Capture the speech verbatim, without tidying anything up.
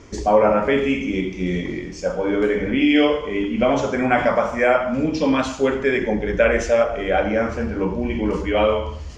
Paola Rapetti, que, que se ha podido ver en el vídeo, eh, y vamos a tener una capacidad mucho más fuerte de concretar esa eh, alianza entre lo público y lo privado